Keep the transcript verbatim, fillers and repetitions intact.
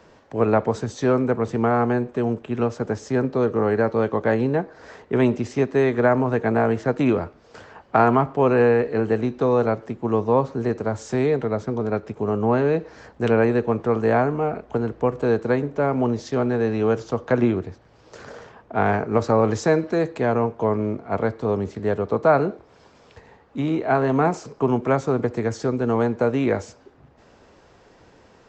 por la posesión de aproximadamente un kilo setecientos de clorhidrato de cocaína y veintisiete gramos de cannabis sativa. Además, por eh, el delito del artículo dos, letra C, en relación con el artículo nueve de la Ley de Control de Armas, con el porte de treinta municiones de diversos calibres. Uh, los adolescentes quedaron con arresto domiciliario total y además con un plazo de investigación de noventa días.